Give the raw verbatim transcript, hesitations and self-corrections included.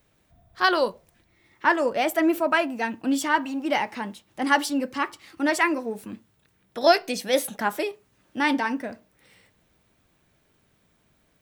Hallo. Hallo, er ist an mir vorbeigegangen und ich habe ihn wiedererkannt. Dann habe ich ihn gepackt und euch angerufen. Beruhig dich, willst du einen Kaffee? Nein, danke.